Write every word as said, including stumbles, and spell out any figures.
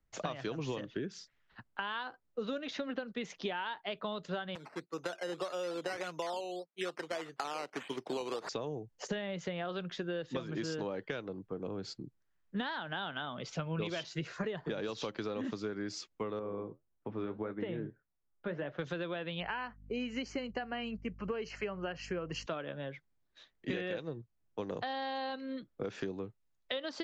Há filmes do One Piece? Há. Os únicos filmes de One Piece que há é com outros animes. Tipo uh, Dragon Ball e outro gajo. Ah, tipo de colaboração? Sim, sim, é os únicos de filmes. Mas isso de... não é canon, pois não? Isso... Não, não, não. Isso são eles... universos diferentes. Yeah, eles só quiseram fazer isso para, para fazer bué dinheiro. Pois é, foi fazer bué dinheiro. Ah, e existem também tipo dois filmes, acho eu, de história mesmo. E que... é canon? Ou não? Um... É filler? Eu não sei